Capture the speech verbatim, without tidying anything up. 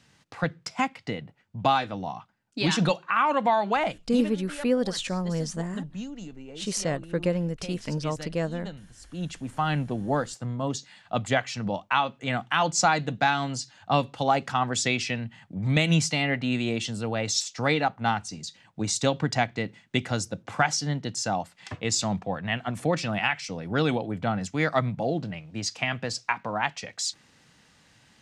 protected by the law. Yeah. We should go out of our way. David, you feel it as strongly as that? She said, forgetting the tea things altogether. Even the speech we find the worst, the most objectionable, out, you know, outside the bounds of polite conversation, many standard deviations away, straight up Nazis. We still protect it because the precedent itself is so important. And unfortunately, actually, really what we've done is we are emboldening these campus apparatchiks